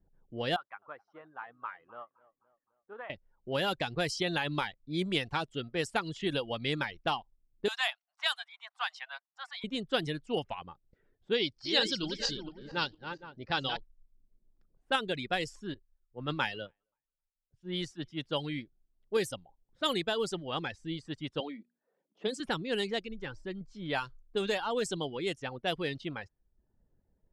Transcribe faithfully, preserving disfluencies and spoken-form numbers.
我要赶快先来买了，对不对？我要赶快先来买，以免它准备上去了我没买到，对不对？这样子一定赚钱的，这是一定赚钱的做法嘛。所以既然是如此，那那那你看哦，上个礼拜四我们买了四一四七中裕，为什么？上礼拜为什么我要买四一四七中裕？全市场没有人在跟你讲生技啊，对不对啊？为什么我也讲我带会员去买？